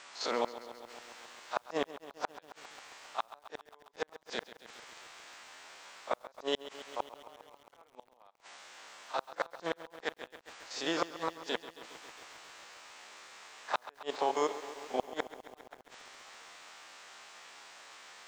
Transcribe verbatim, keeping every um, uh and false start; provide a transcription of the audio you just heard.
それは他人に安定を受けますよ。私に分かるものは恥ずかしめを受けて退きますよ。風に飛ぶ